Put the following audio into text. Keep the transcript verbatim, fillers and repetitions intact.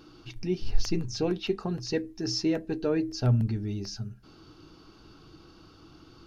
Geschichtlich sind solche Konzepte sehr bedeutsam gewesen.